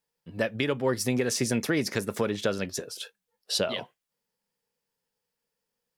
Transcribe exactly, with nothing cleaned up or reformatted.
that Beetleborgs didn't get a season three is because the footage doesn't exist. So, yeah.